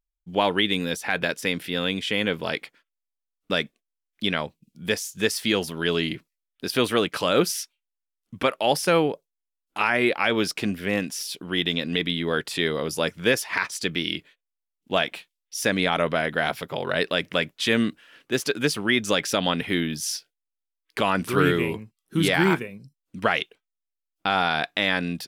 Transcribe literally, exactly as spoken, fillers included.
while reading this, had that same feeling, Shane, of like, like, you know, this this feels really this feels really close. But also, I I was convinced reading it, and maybe you are too. I was like, this has to be like semi-autobiographical, right? Like like Jim, this this reads like someone who's gone through, grieving. who's yeah, grieving, right? Uh, and